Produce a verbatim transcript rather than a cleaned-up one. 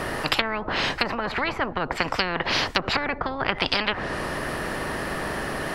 Carroll, whose most recent books include The Particle at the End of